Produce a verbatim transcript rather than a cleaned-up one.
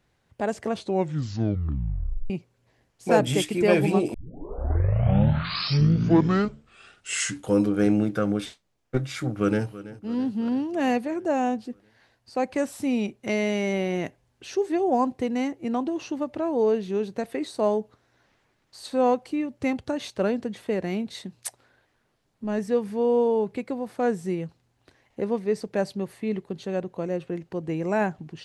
Parece que elas estão avisando. Sabe que aqui tem alguma vir... chuva, né? Quando vem muita mosca de chuva, né? Uhum, é verdade. Só que assim, é, choveu ontem, né? E não deu chuva para hoje. Hoje até fez sol. Só que o tempo tá estranho, tá diferente. Mas eu vou. O que que eu vou fazer? Eu vou ver se eu peço meu filho, quando chegar do colégio, para ele poder ir lá